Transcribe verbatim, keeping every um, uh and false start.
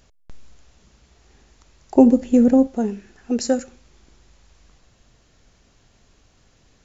кубок европы обзор